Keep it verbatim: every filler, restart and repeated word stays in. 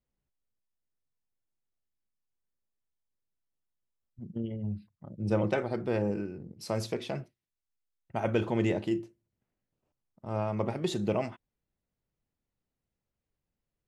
مم. زي ما قلت لك بحب الساينس فيكشن. بحب الكوميدي اكيد. آه ما بحبش الدراما.